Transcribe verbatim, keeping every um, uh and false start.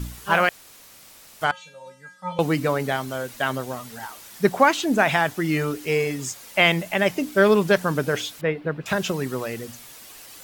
how do I professional? You're probably going down the down the wrong route. The questions I had for you is, and and I think they're a little different, but they're they, they're potentially related.